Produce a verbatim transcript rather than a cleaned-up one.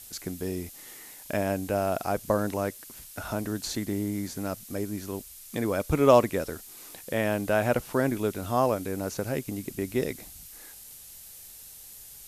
as can be. And uh, I burned like a hundred C Ds, and I made these little, anyway, I put it all together. And I had a friend who lived in Holland, and I said, hey, can you get me a gig?